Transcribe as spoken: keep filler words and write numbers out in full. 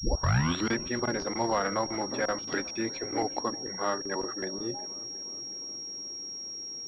iby imbonezamubano no mu bya politiki nk uko impamyabumenyi